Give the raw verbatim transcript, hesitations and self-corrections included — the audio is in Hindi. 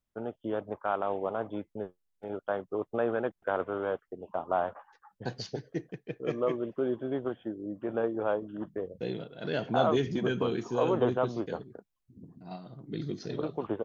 मैंने किया निकाला होगा ना जीतने टाइम पे, उतना ही मैंने घर पे बैठ के निकाला है। मतलब बिल्कुल इतनी खुशी हुई कि नहीं भाई जीते। सही बात, अरे अपना देश जीते तो इससे ज्यादा खुशी क्या होगी। हाँ बिल्कुल सही बात।